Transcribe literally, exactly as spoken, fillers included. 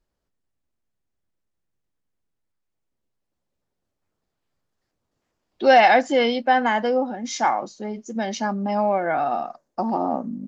对，而且一般来的又很少，所以基本上没有人，呃，